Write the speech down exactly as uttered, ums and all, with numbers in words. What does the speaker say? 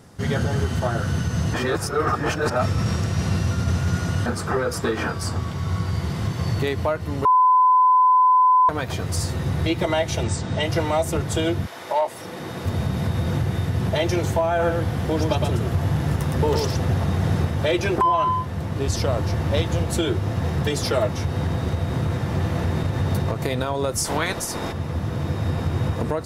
We get one good fire. Jetzt öffentlich ist and screw at stations. Okay, parking actions. Beacon actions. Engine master two off. Engine fire push, push button. button. Push. Agent one discharge. Agent two discharge. Okay, now let's wait.